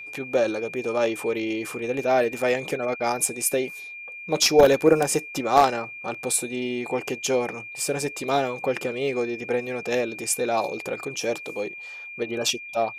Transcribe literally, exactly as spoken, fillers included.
più bella, capito? Vai fuori, fuori dall'Italia, ti fai anche una vacanza, ti stai... Ma ci vuole pure una settimana al posto di qualche giorno. Ti stai una settimana con qualche amico, ti, ti prendi un hotel, ti stai là oltre al concerto, poi vedi la città.